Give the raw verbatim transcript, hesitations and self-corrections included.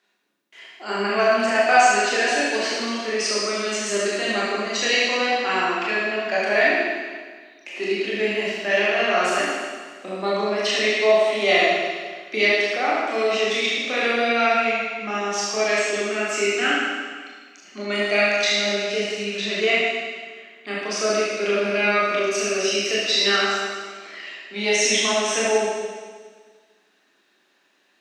A na hlavní zápas večera se posunul tedy soubojníci zabitým Magomedšaripovem a Kelvinom Kattarem, který proběhne v férové váze. Magomedšaripov je pětka v žebříčku férové váhy, má skóre sedmnáct jedna, momentálně třináct vítězství v řadě, naposledy prohrál v roce dva tisíce třináct. Výjezd už má za sebou